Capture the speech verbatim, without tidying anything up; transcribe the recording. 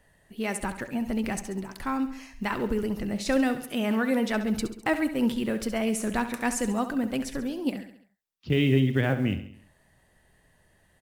He has D R anthony gustin dot com. That will be linked in the show notes. And we're going to jump into everything keto today. So Doctor Gustin, welcome and thanks for being here. Katie, thank you for having me.